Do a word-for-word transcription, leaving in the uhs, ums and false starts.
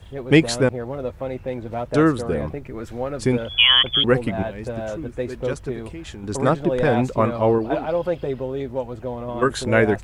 It was makes down them here. One of the funny things about that story, them. I think it was one of the, the people recognize that, uh, the truth that they spoke that justification to does not depend asked, on know, our will. I, I don't think they believed what was going on. Works so neither